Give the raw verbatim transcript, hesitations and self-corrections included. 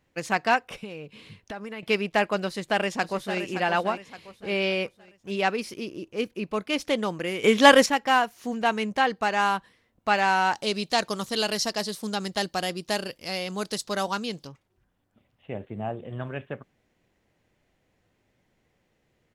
resaca, que también hay que evitar cuando se está resacoso se está ir al agua. Eh, y, habéis, y, y, ¿Y por qué este nombre? ¿Es la resaca fundamental para, para evitar, conocer las resacas es fundamental para evitar eh, muertes por ahogamiento? Sí, al final el nombre este